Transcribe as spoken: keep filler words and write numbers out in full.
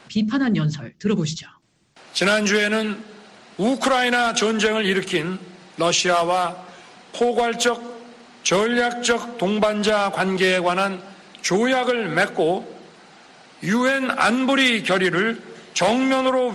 비판한 연설 들어보시죠. 지난주에는 우크라이나 전쟁을 일으킨 러시아와 포괄적 전략적 동반자 관계에 관한 조약을 맺고 유엔 안보리 결의를 정면으로